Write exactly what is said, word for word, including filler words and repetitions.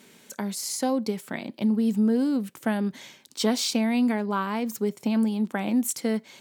are so different. And we've moved from just sharing our lives with family and friends to